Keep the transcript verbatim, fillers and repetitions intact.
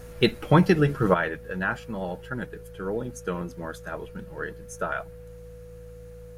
It pointedly provided a national alternative to Rolling Stone's more establishment-oriented style.